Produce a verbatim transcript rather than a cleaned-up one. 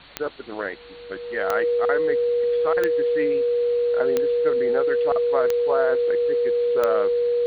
up in the rankings. But, yeah, I, I'm excited to see. I mean, this is going to be another top five class. I think it's uh,